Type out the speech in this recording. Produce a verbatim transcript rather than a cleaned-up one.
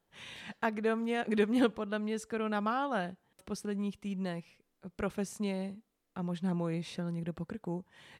A kdo měl, kdo měl podle mě skoro na mále v posledních týdnech profesně, a možná mu šel někdo po krku,